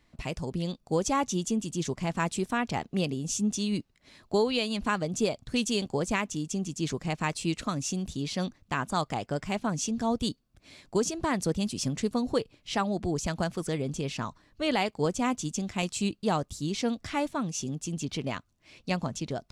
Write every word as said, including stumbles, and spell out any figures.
排头兵，国家级经济技术开发区发展面临新机遇。国务院印发文件，推进国家级经济技术开发区创新提升，打造改革开放新高地。国新办昨天举行吹风会，商务部相关负责人介绍，未来国家级经开区要提升开放型经济质量。央广记者